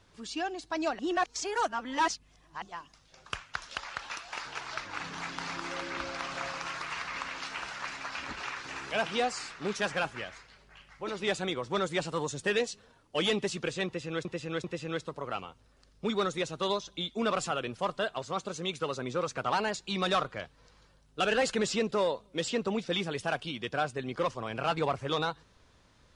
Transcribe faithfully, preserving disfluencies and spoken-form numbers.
Fusión española. Y Maxiro Dablas. Allá. Gracias, muchas gracias. Buenos días, amigos. Buenos días a todos ustedes, oyentes y presentes en nuestro, en nuestro, en nuestro programa. Muy buenos días a todos y una abraçada ben forta als nostres amics de les emissores catalanas y Mallorca. La verdad es que me siento, me siento muy feliz al estar aquí, detrás del micrófono, en Radio Barcelona,